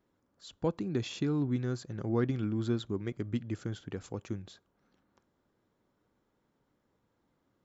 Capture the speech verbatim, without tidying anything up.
spotting the shale winners and avoiding the losers will make a big difference to their fortunes